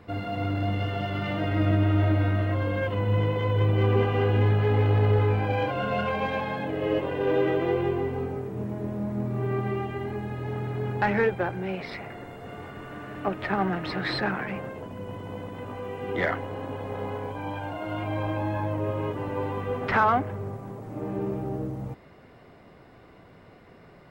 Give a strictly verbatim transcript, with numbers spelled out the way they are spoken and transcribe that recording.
I heard about Mace. Oh, Tom, I'm so sorry. Yeah. Tom?